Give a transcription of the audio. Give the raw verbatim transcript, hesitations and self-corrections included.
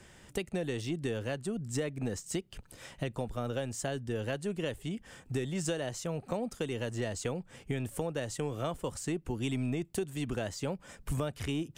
technologie de radiodiagnostic. Elle comprendra une salle de radiographie, de l'isolation contre les radiations et une fondation renforcée pour éliminer toute vibration pouvant créer